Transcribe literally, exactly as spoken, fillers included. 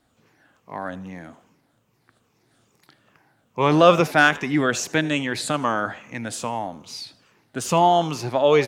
are in you. Well, I love the fact that you are spending your summer in the Psalms. The Psalms have always